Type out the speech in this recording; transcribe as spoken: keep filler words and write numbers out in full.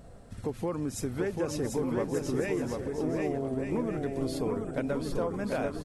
Conforme se vê, já chegou no bagulho, o número de professores, cada vez está aumentando.